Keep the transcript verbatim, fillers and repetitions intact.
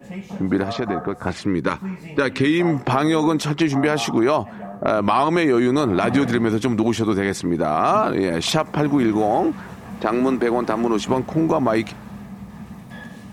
준비를 하셔야 될 것 같습니다. 자, 개인 방역은 철저히 준비하시고요. 아, 마음의 여유는 라디오 들으면서 좀 놓으셔도 되겠습니다. 예, 샵 팔구일공, 장문 백 원, 단문 오십 원, 콩과 마이크